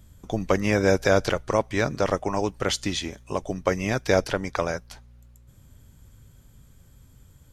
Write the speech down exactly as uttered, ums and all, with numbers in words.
Companyia de teatre pròpia de reconegut prestigi, la companyia Teatre Micalet.